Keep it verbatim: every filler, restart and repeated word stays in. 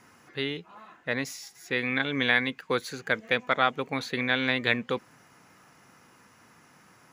भी यानी सिग्नल मिलाने की कोशिश करते हैं, पर आप लोगों को सिग्नल नहीं, घंटों